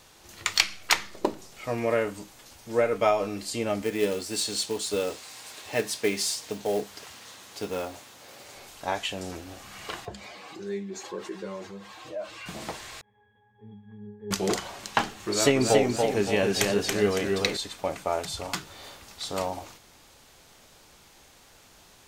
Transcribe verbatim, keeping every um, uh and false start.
From what I've read about and seen on videos, this is supposed to headspace the bolt to the action. And then you just torque it down, huh? Yeah. Bolt? For that same bolt, because yeah, this, yeah, this is really, really six point five, so, so.